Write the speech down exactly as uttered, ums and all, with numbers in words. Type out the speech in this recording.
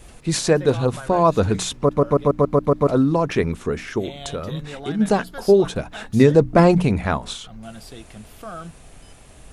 He said that her father had spot a lodging for a short term in that quarter near the banking house. I'm going to say confirm.